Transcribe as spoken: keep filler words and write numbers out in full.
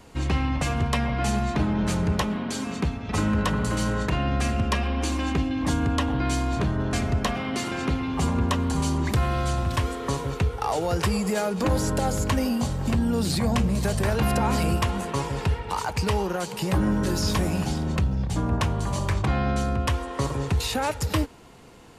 Walidi għal-bost tasli, illużjoni ta' telf ta' ħin, għatlura kien bisfejn. Xat